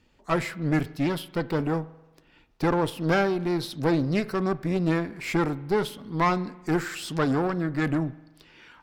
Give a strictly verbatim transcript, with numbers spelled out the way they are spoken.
Aš mirties takeliu, tyros meilės vainiką nupynė širdis man iš svajonių gėlių.